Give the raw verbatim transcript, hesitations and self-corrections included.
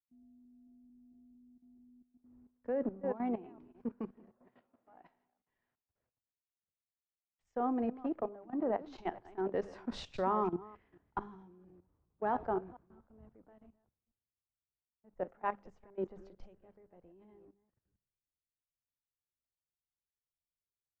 Good morning. So many people, no wonder that chant sounded so strong. Um, welcome. Welcome, everybody. It's a practice for me just to take everybody in.